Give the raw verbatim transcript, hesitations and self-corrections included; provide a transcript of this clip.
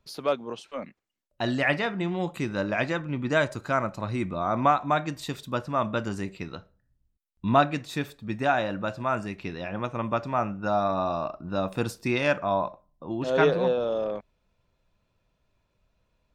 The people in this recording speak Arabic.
سباق بروس وين. اللي عجبني مو كذا، اللي عجبني بدايته كانت رهيبة. ما ما قد شفت باتمان بدأ زي كذا، ما قد شفت بداية الباتمان زي كذا. يعني مثلا باتمان ذا ذا فيرست يير أو وش كان اسمه؟